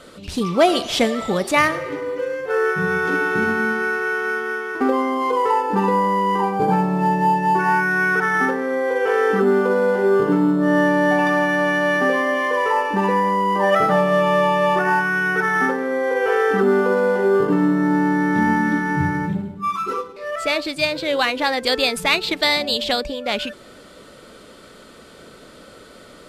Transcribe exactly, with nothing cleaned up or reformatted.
品味生活家。现在时间是晚上的九点三十分，你收听的是